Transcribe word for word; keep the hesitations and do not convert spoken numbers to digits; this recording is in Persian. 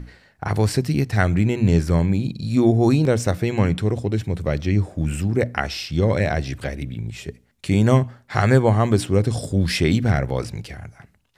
اواسط یه تمرین نظامی یوهویی در صفحه مانیتور خودش متوجه حضور اشیاء عجیب غریبی میشه که اینا همه با هم به صورت خوشه‌ای پرواز میکردن.